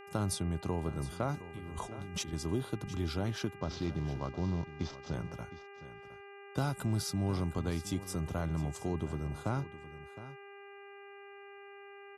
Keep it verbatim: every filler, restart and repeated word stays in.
станцию метро ВДНХ и выходим через выход, ближайший к последнему вагону из центра. Так мы сможем подойти к центральному входу ВДНХ